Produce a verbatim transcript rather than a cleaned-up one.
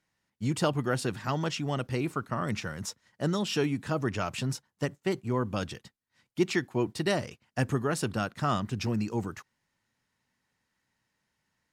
You tell Progressive how much you want to pay for car insurance, and they'll show you coverage options that fit your budget. Get your quote today at Progressive dot com to join the over